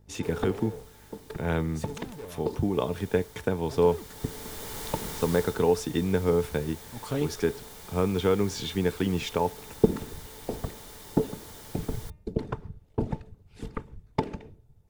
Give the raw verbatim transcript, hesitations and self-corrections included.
riesigen Kübel ähm, von Pool-Architekten, die so, so mega grosse Innenhöfe haben. Okay. Es sieht schön aus, es ist wie eine kleine Stadt.